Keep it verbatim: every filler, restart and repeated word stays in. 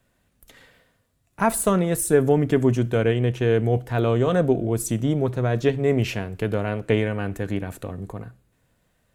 افسانه سومی که وجود داره اینه که مبتلایان به او سی دی متوجه نمیشن که دارن غیر منطقی رفتار میکنن.